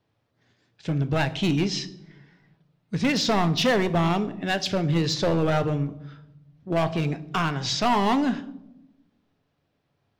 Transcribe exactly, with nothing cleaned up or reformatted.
from the Black Keys with his song Cherry Bomb, and that's from his solo album Walking on a Song.